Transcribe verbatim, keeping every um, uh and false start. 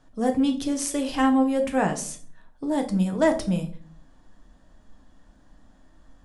Let me kiss the hem of your dress. Let me, let me.